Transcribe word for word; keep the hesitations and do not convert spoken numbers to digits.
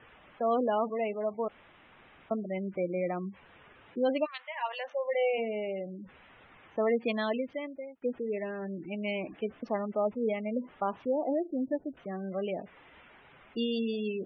todos lados por ahí para poder encontrar en Telegram. Y básicamente habla sobre sobre cien adolescentes que estuvieron en el, que pasaron toda su vida en el espacio. Es de ciencia ficción en realidad. Y